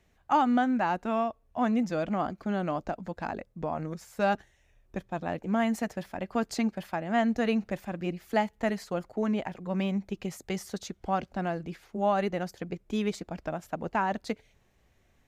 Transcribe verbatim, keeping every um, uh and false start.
ho mandato ogni giorno anche una nota vocale bonus per parlare di mindset, per fare coaching, per fare mentoring, per farvi riflettere su alcuni argomenti che spesso ci portano al di fuori dei nostri obiettivi, ci portano a sabotarci.